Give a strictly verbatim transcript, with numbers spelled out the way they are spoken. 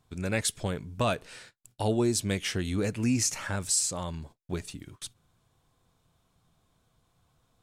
in the next point, but always make sure you at least have some with you.